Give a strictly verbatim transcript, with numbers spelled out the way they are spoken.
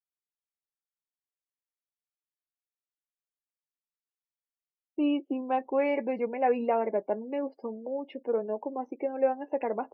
Sí, sí, me acuerdo, yo me la vi, la verdad también me gustó mucho, pero no, como así que no le van a sacar más